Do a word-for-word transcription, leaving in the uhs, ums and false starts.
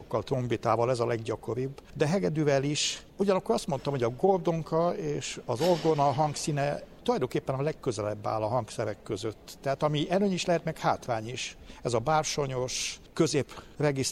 A trombitával ez a leggyakoribb, de hegedűvel is. Ugyanakkor azt mondtam, hogy a gordonka és az orgona hangszíne tulajdonképpen a legközelebb áll a hangszerek között. Tehát ami előny is lehet, meg hátrány is. Ez a bársonyos, középregisztrális